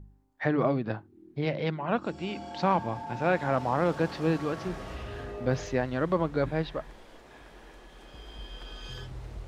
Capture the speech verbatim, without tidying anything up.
حلو قوي ده. هي هي المعركة دي صعبة، هسألك على معركة جت في بالي دلوقتي، بس يعني يا رب ما تجاوبهاش بقى.